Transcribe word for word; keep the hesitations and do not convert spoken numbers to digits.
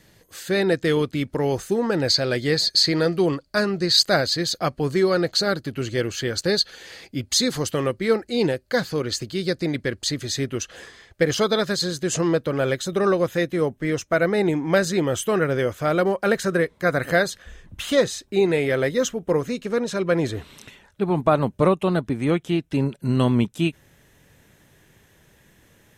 Φαίνεται ότι οι προωθούμενες αλλαγές συναντούν αντιστάσεις από δύο ανεξάρτητους γερουσιαστές, η ψήφος των οποίων είναι καθοριστική για την υπερψήφισή τους. Περισσότερα θα συζητήσουμε με τον Αλέξανδρο Λογοθέτη, ο οποίος παραμένει μαζί μας στον ραδιοθάλαμο. Αλέξανδρε, καταρχάς, ποιες είναι οι αλλαγές που προωθεί η κυβέρνηση Αλμπανίζη? Λοιπόν, πάνω πρώτον επιδιώκει την νομική